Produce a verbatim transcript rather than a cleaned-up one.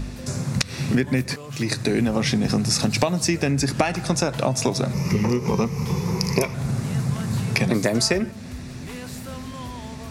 Wird nicht gleich tönen wahrscheinlich. Und es könnte spannend sein, dann sich beide Konzerte anzuhören. Mhm. Oder? Ja. Genau. In dem Sinn.